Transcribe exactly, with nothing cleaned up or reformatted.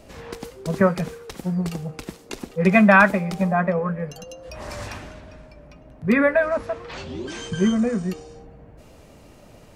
okay okay എടുക്കാൻ data എടുക്കാൻ data already എടുക്കാം ബി വേണ്ട ഇവിടെ ബി വേണ്ട